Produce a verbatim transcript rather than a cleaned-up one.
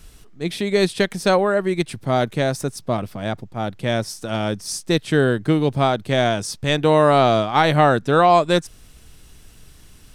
Make sure you guys check us out wherever you get your podcasts. That's Spotify, Apple Podcasts, uh, Stitcher, Google Podcasts, Pandora, iHeart. They're all that's